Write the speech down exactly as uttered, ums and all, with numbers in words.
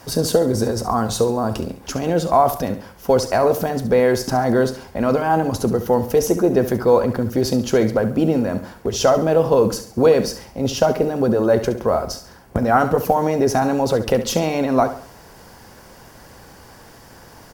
In circuses aren't so lucky. Trainers often force elephants, bears, tigers, and other animals to perform physically difficult and confusing tricks by beating them with sharp metal hooks, whips, and shocking them with electric prods. When they aren't performing, these animals are kept chained and locked.